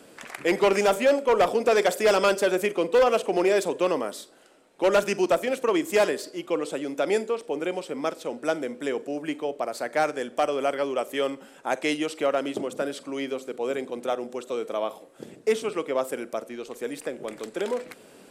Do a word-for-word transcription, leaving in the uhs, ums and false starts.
En coordinación con la Junta de Castilla-La Mancha, es decir, con todas las comunidades autónomas, con las diputaciones provinciales y con los ayuntamientos, pondremos en marcha un plan de empleo público para sacar del paro de larga duración a aquellos que ahora mismo están excluidos de poder encontrar un puesto de trabajo. Eso es lo que va a hacer el Partido Socialista en cuanto entremos